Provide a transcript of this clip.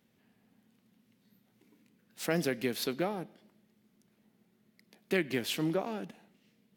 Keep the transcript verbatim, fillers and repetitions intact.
Friends are gifts of God. They're gifts from God.